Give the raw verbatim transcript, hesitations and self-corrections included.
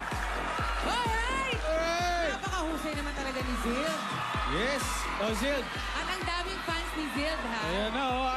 Alright! Alright! Napakahusay naman talaga ni Zild. Yes! Oh, Zild. At ang daming fans ni Zild, ha? Ayan na, oh.